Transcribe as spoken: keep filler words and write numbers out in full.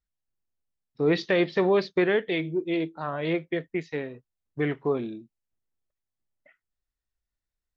तो इस टाइप से वो स्पिरिट एक एक हाँ एक व्यक्ति से। बिल्कुल।